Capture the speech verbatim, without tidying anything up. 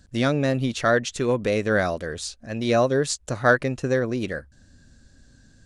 The young men he charged to obey their elders, and the elders to hearken to their leader.